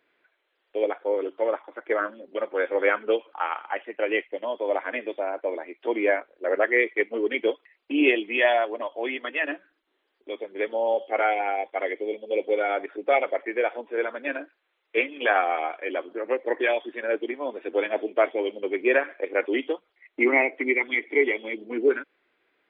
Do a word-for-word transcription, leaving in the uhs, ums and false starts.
todas las todas las cosas que van, bueno, pues rodeando a, a ese trayecto, ¿no? Todas las anécdotas, todas las historias. La verdad que, que es muy bonito. Y el día, bueno, hoy y mañana lo tendremos para, para que todo el mundo lo pueda disfrutar a partir de las once de la mañana en la, en la propia oficina de turismo, donde se pueden apuntar todo el mundo que quiera, es gratuito, y una actividad muy estrella, muy muy buena,